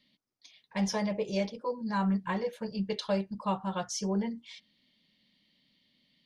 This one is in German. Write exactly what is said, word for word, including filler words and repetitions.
An seiner Beerdigung nahmen alle von ihm betreuten Korporationen